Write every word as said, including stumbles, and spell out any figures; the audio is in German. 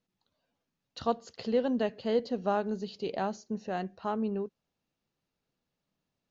Trotz klirrender Kälte wagen sich die Ersten für ein paar Minuten